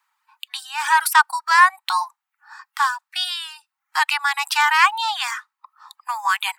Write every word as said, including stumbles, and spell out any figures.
Dia harus aku bantu. Tapi bagaimana caranya ya? Noah dan